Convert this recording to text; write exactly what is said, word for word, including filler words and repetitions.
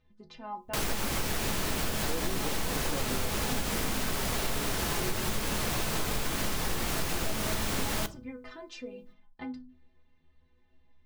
the child back. Of your country and